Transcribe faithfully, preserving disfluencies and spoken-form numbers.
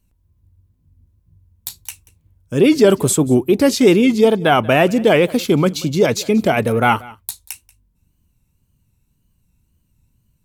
Rijiyar Kusugu ita ce rijiyar da Bayajidda ya kashe maciji a cikinta a Daura.